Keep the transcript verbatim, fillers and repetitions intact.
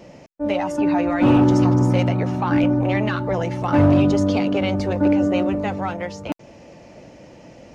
They ask you how you are, you just have to say that you're fine when you're not really fine, but you just can't get into it because they would never understand.